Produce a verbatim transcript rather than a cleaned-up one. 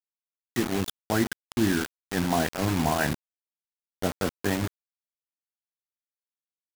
It was quite clear in my own mind that the thing